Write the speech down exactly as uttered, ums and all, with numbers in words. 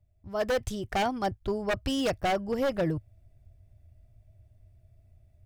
ವದಥೀಕ ಮತ್ತು ವಪೀಯಕ ಗುಹೆಗಳು.